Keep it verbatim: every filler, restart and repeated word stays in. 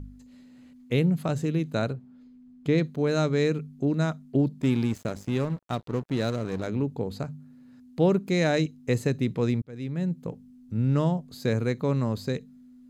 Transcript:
en facilitar que pueda haber una utilización apropiada de la glucosa, porque hay ese tipo de impedimento. No se reconoce